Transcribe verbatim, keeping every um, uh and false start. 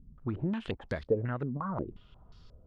We half expected another volley.